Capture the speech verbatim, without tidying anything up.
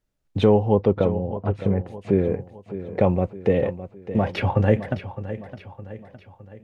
情報とかも集めつつ、頑張って、まあ、今日ないかな。